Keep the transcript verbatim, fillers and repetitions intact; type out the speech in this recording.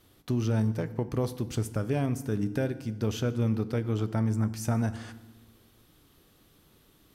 powtórzeń, tak po prostu przestawiając te literki doszedłem do tego, że tam jest napisane